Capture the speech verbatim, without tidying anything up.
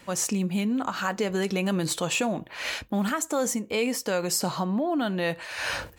og slimhinden, og har derved ikke længere menstruation. Men hun har stadig sin æggestokke, så hormonerne